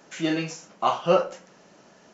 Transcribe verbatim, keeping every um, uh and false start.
feelings are hurt